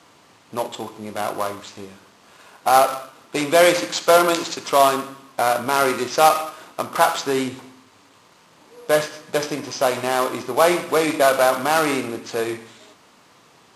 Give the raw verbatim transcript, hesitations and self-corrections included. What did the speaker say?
Not talking about waves here. Uh, been various experiments to try and uh, marry this up, and perhaps the best best thing to say now is the way, way you go about marrying the two